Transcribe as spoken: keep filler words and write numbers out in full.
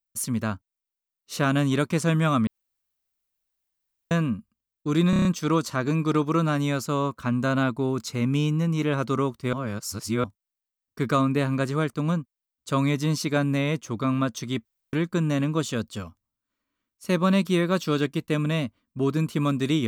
맞습니다. 샤는 이렇게 설명합니다. 우리는 주로 작은 그룹으로 나뉘어서 간단하고 재미있는 일을 하도록 되었었지요. 그 가운데 한 가지 활동은 정해진 시간 내에 조각 맞추기를 끝내는 것이었죠. 세 번의 기회가 주어졌기 때문에 모든 팀원들이